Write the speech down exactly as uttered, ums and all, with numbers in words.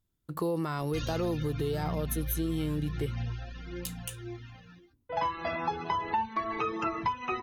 ego ma nwetara obodo ya ọtụtụ ihe nrite.